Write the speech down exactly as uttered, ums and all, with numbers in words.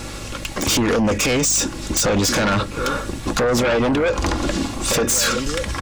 here in the case, so it just kind of goes right into it, fits